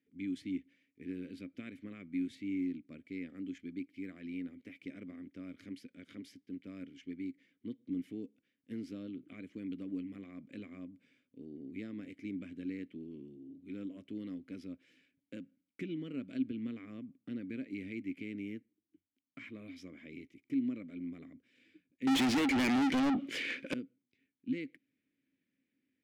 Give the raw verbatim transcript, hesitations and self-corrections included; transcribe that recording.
بي يو سي. اذا بتعرف ملعب بي يو سي الباركيه عنده شبابيك كتير عاليين، عم تحكي أربعة امتار خمسة خمس ست امتار شبابيك، نط من فوق انزل اعرف وين بضوي الملعب العب، وياما اكلين بهدلات وللقطونه وكذا. كل مره بقلب الملعب انا برايي هيدي كانت احلى لحظه بحياتي، كل مره بقلب الملعب. انجازات اللي عملتها ليك